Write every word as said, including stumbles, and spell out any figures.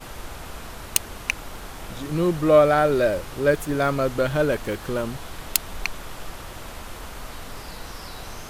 Nublɔ la le ɣleti la megbe hele keklẽm.